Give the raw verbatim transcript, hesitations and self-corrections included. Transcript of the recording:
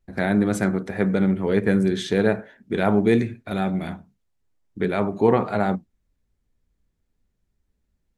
كان عندي مثلا، كنت احب انا من هواياتي انزل الشارع، بيلعبوا بيلي العب معاهم، بيلعبوا كوره العب.